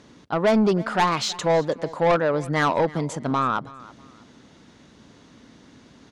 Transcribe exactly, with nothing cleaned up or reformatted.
A rending crash told that the corridor was now open to the mob.